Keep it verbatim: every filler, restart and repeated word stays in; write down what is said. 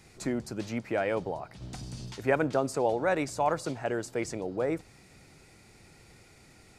two to the G P I O block. If you haven't done so already, solder some headers facing away